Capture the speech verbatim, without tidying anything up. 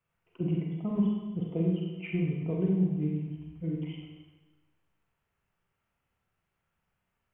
Таджикистан остается ключевым направлением деятельности правительства.